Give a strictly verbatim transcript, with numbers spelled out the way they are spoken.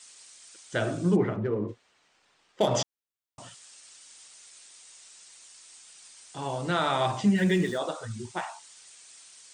在路上就放弃。哦，那今天跟你聊得很愉快。